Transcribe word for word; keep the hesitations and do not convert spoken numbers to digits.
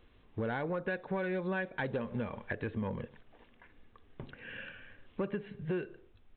Would I want that quality of life? I don't know at this moment. But the, the